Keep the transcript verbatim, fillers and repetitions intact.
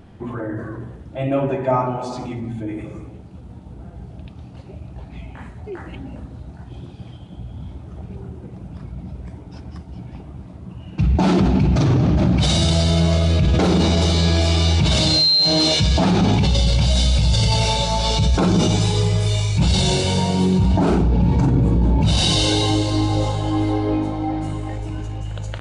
prayer and know that God wants to give you faith.